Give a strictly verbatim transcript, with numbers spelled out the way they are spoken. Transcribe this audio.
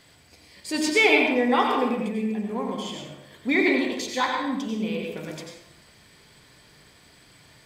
So today, we are not going to be doing a normal show. We are going to be extracting D N A from a